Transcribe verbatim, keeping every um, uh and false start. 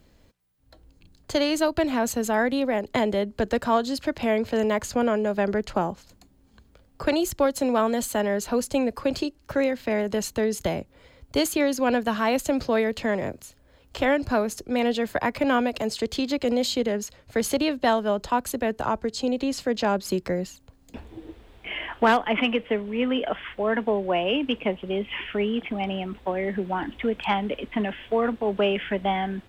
Today's open house has already ended, but the college is preparing for the next one on November twelfth. Quinte Sports and Wellness Center is hosting the Quinte Career Fair this Thursday. This year is one of the highest employer turnouts. Karen Post, Manager for Economic and Strategic Initiatives for City of Belleville, talks about the opportunities for job seekers. Well, I think it's a really affordable way because it is free to any employer who wants to attend. It's an affordable way for them